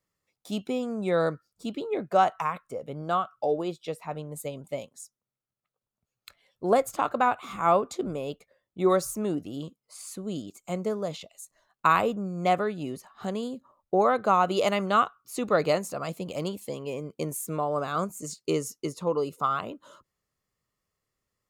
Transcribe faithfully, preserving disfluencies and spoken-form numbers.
keeping your keeping your gut active and not always just having the same things. Let's talk about how to make your smoothie sweet and delicious. I never use honey or agave, and I'm not super against them. I think anything in, in small amounts is, is, is totally fine.